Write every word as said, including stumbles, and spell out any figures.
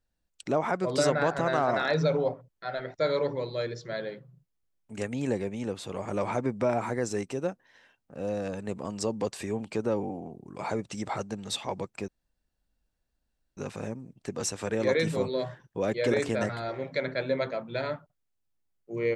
لو حابب والله انا تظبطها انا انا انا. عايز اروح، انا محتاج اروح والله الاسماعيليه. جميلة جميلة بصراحة، لو حابب بقى حاجة زي كده آه نبقى نظبط في يوم كده، ولو حابب تجيب حد من اصحابك كده فاهم، تبقى سفرية يا ريت لطيفة والله. يا وأكلك ريت، هناك. انا ممكن اكلمك قبلها و-